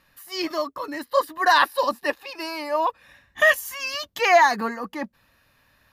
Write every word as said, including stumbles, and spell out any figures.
sido con estos brazos de fideo. Así que hago lo que